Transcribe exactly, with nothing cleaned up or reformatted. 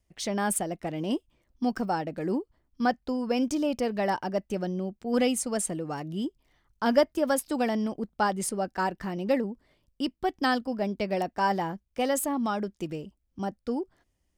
ರಕ್ಷಣಾ ಸಲಕರಣೆ, ಮುಖವಾಡಗಳು ಮತ್ತು ವೆಂಟಿಲೇಟರ್‌ಗಳ ಅಗತ್ಯವನ್ನು ಪೂರೈಸುವ ಸಲುವಾಗಿ, ಅಗತ್ಯ ವಸ್ತುಗಳನ್ನು ಉತ್ಪಾದಿಸುವ ಕಾರ್ಖಾನೆಗಳು ಇಪ್ಪತ್ತ್ನಾಲ್ಕು ಗಂಟೆಗಳ ಕಾಲ ಕೆಲಸ ಮಾಡುತ್ತಿವೆ ಮತ್ತು